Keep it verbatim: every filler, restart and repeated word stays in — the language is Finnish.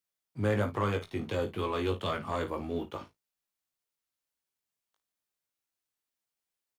Meidän projektin täytyy olla jotain aivan muuta.